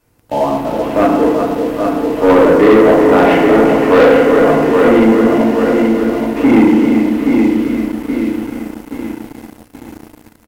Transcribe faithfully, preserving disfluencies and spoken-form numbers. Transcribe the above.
On Sunday, for a day of passion, fresh ground, ready, ready, peace, peace, peace.